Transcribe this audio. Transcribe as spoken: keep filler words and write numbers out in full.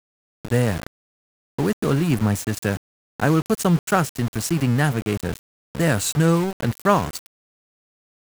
There. With your leave, my sister, I will put some trust in preceding navigators. There, snow and frost.